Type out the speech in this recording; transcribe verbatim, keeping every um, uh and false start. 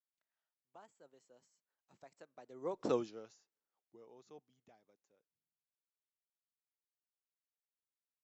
Bus services affected by the road closures will also be diverted.